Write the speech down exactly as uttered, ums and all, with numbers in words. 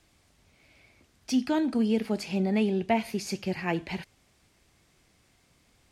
Digon gwir fod hyn yn eilbeth i sicrhau perfformiad